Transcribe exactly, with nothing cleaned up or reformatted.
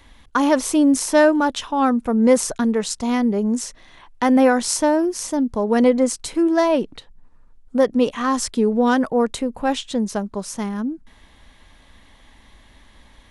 I have seen so much harm from misunderstandings, and they are so simple when it is too late. Let me ask you one or two questions, Uncle Sam.